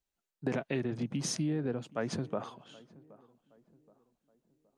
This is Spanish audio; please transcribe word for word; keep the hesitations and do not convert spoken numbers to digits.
de la Eredivisie de los Países Bajos.